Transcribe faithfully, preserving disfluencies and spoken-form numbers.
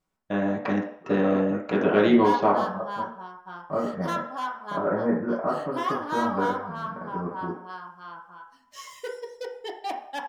آه، كانت آه، كانت غريبة وصعبة. اه يعني اه يعني لا، عارفة لسه خسرانة امبارح من ليفربول.